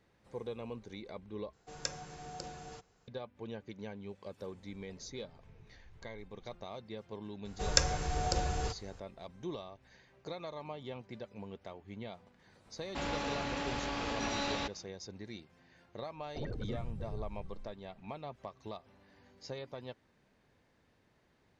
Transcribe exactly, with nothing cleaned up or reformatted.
Perdana Menteri Abdullah tidak penyakit nyanyuk atau demensia. Kairi berkata dia perlu menjelaskan kesehatan Abdullah kerana ramai yang tidak mengetahuinya. Saya juga telah berkongsi pengalaman keluarga saya sendiri. Ramai yang dah lama bertanya, mana Pak La? Saya tanya